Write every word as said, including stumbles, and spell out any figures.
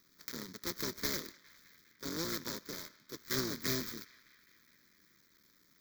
Um, but that's okay. Don't worry about that. But, uh,